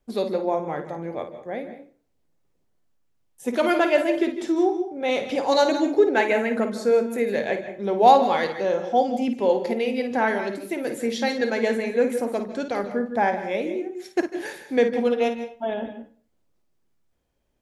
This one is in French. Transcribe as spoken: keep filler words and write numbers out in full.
Vous autres, le Walmart en Europe, right? C'est comme un magasin qui a tout, mais... Puis on en a beaucoup de magasins comme ça, tu sais, le, le Walmart, le Home Depot, Canadian Tire, on a toutes ces, ces chaînes de magasins-là qui sont comme toutes un peu pareilles, mais pour une raison...